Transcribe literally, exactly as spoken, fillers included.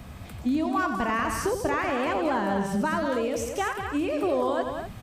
E um abraço para elas, Valesca e Rô.